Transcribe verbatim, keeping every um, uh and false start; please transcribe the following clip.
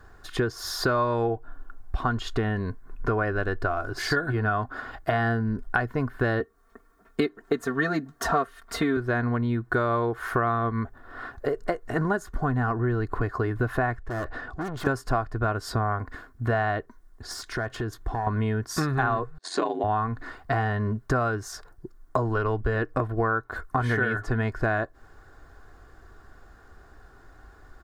just so punched in the way that it does. Sure. You know? And I think that it it's really tough, too, then when you go from... And let's point out really quickly the fact that we just talked about a song that stretches Paul Mutes mm-hmm. out so long and does a little bit of work underneath sure. to make that